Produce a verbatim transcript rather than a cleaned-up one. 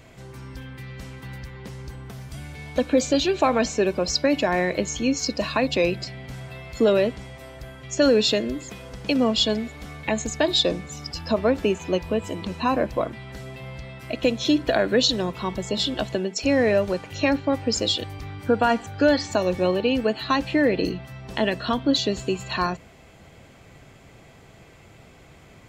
The Precision Pharmaceutical Spray Dryer is used to dehydrate fluids, solutions, emulsions, and suspensions to convert these liquids into powder form. It can keep the original composition of the material with careful precision, provides good solubility with high purity, and accomplishes these tasks